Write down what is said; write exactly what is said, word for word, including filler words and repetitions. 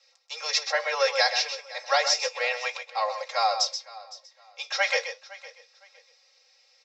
English Premier League action and racing at Randwick are on the cards. In cricket,